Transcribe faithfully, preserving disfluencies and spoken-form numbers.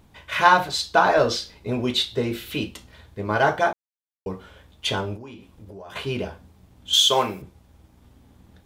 have styles in which they fit. The maraca or changüí, guajira, son.